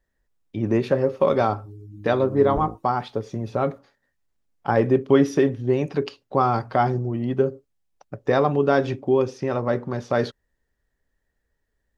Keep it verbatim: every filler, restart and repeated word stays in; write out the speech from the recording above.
e deixa refogar, até ela virar uma pasta assim, sabe? Aí depois você entra aqui com a carne moída, até ela mudar de cor assim, ela vai começar a